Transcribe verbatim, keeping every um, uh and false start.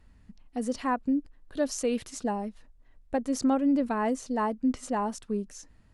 as it happened, could have saved his life, but this modern device lightened his last weeks.